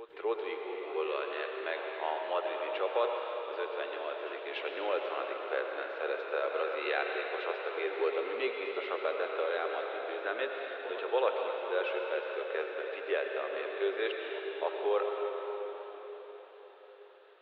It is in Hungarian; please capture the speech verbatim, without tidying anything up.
Rodrigo-góllal nyert meg a madridi csapat, az ötvennyolcadik és a nyolcvanadik percben szerezte a brazil játékos azt a két gólt, ami még biztosabbá tette a Real Madrid győzelmét, de hogyha valaki az első perctől kezdve figyelte a mérkőzést, akkor